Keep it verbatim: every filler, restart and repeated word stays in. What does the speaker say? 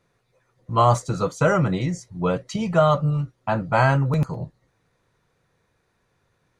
Masters of ceremonies were Teegarden and Van Winkle.